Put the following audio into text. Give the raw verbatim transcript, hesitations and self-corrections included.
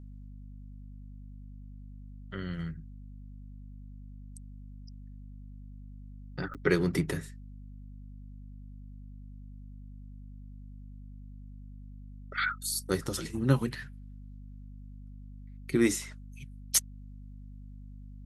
Mm, ah, preguntitas. Pues, no está saliendo una buena. ¿Qué dice?